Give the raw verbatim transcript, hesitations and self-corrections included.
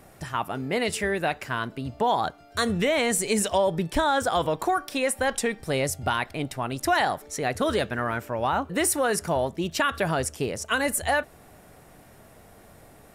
to have a miniature that can't be bought. And this is all because of a court case that took place back in twenty twelve. See, I told you I've been around for a while. This was called the Chapter House case, and it's a